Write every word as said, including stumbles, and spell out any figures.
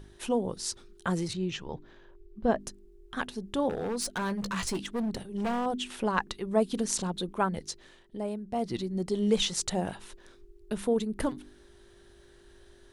floors, as is usual, but at the doors and at each window, large, flat, irregular slabs of granite lay embedded in the delicious turf, affording comfort.